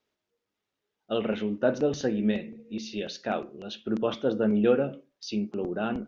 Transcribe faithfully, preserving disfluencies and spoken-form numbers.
Els resultats del seguiment i, si escau, les propostes de millora s'inclouran